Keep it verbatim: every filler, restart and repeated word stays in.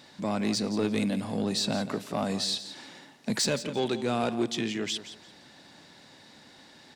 bodies a living and holy sacrifice, acceptable to God, which is your